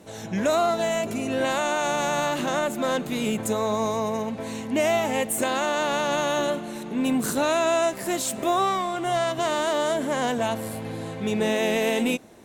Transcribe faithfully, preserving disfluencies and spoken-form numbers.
לא רגילה, הזמן פתאום נעצר, נמחק חשבון הרע, הלך ממני